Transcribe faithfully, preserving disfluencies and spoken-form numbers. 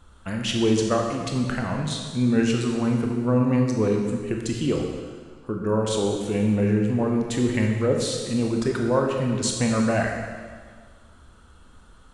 And she weighs about eighteen pounds and measures the length of a grown man's leg from hip to heel. Her dorsal fin measures more than two handbreadths, and it would take a large hand to span her back.